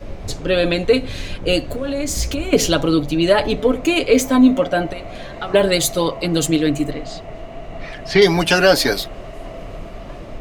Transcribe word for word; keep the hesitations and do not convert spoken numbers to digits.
Brevemente, eh, ¿cuál es, qué es la productividad y por qué es tan importante hablar de esto en dos mil veintitrés? Sí, muchas gracias.